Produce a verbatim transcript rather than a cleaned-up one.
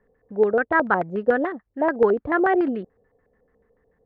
ଗୋଡ଼ଟା ବାଜିଗଲା ନା ଗୋଇଠା ମାରିଲି?